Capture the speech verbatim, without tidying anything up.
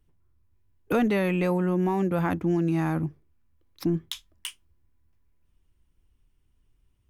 ɗo nder lewru mawndu ha duniyaaru fuu.